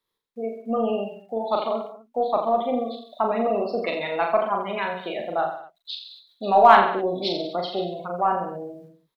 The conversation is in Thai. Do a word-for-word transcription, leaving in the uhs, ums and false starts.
มึงกูขอโทษกูขอโทษที่ทำให้มึงรู้สึกอย่างนั้นแล้วก็ทำให้งานเสียแต่แบบเมื่อวานกูอยู่ประชุมทั้งวัน